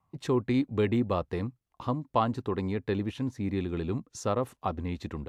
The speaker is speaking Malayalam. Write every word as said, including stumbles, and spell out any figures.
ഛോട്ടി ബഡി ബാതേം, ഹം പാഞ്ച് തുടങ്ങിയ ടെലിവിഷൻ സീരിയലുകളിലും സറഫ് അഭിനയിച്ചിട്ടുണ്ട്.